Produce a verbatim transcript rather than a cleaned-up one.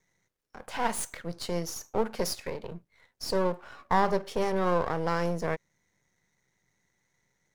task, which is orchestrating. So all the piano uh, lines are